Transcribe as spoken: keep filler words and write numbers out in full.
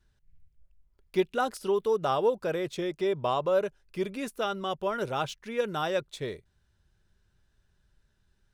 કેટલાક સ્રોતો દાવો કરે છે કે બાબર કિર્ગિસ્તાનમાં પણ રાષ્ટ્રીય નાયક છે.